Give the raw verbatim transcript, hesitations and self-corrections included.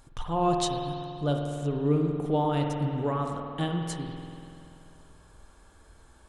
Parton left the room quiet and rather empty.